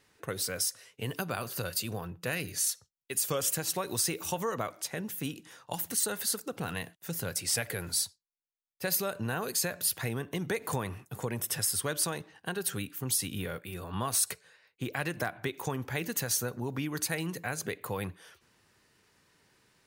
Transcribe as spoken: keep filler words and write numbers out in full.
process in about thirty-one days. Its first test flight will see it hover about ten feet off the surface of the planet for thirty seconds. Tesla now accepts payment in Bitcoin, according to Tesla's website and a tweet from C E O Elon Musk. He added that Bitcoin paid to Tesla will be retained as Bitcoin,